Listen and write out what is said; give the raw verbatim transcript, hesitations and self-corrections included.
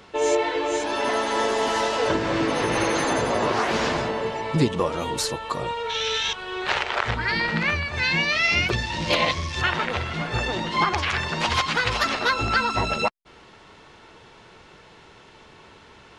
Vigy balra húsz fokkal.